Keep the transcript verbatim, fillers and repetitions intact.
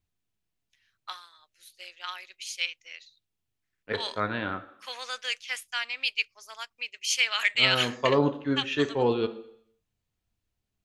Aa, buz devri ayrı bir şeydir. O Efsane ya. kovaladığı kestane miydi, kozalak mıydı bir şey vardı ya. Ha, palamut gibi bir şey Palamut. kovalıyor.